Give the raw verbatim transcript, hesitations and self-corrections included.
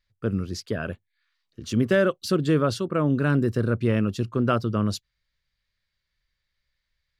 per non rischiare. Il cimitero sorgeva sopra un grande terrapieno circondato da una